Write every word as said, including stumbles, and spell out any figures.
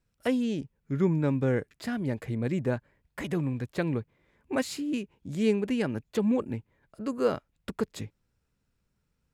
ꯑꯩ room number ꯆꯥꯝꯃ ꯌꯥꯡꯈꯩ ꯃꯔꯤꯗ ꯀꯩꯗꯧꯅꯨꯡꯗ ꯆꯪꯂꯣꯏ꯫ ꯃꯁꯤ ꯌꯦꯡꯕꯗ ꯌꯥꯝꯅ ꯆꯃꯣꯠꯅꯩ ꯑꯗꯨꯒ ꯇꯨꯀꯠꯆꯩ꯫